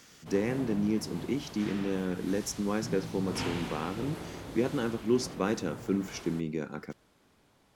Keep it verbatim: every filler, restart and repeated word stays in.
Dan, der Nils und ich, die in der letzten Wise Guys Formation waren, wir hatten einfach Lust, weiter fünfstimmige A Cappella